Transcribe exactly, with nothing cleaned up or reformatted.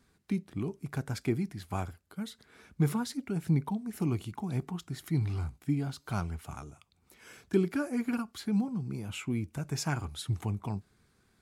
Τίτλο «Η κατασκευή της βάρκας» με βάση το εθνικό μυθολογικό έπος της Φινλανδίας Κάλεφάλα. Τελικά έγραψε μόνο μία σουίτα τεσσάρων συμφωνικών